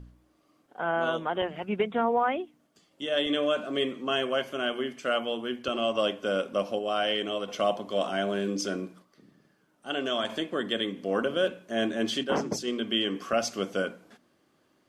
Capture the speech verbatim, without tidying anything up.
Um, well, I don't. Have you been to Hawaii? Yeah, you know what? I mean, my wife and I, we've traveled. We've done all the, like the, the Hawaii and all the tropical islands, and I don't know. I think we're getting bored of it, and, and she doesn't seem to be impressed with it.